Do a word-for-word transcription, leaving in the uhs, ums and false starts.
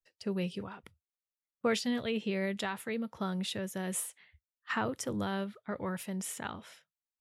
to wake you up. Fortunately here, Joffrey McClung shows us how to love our orphaned self.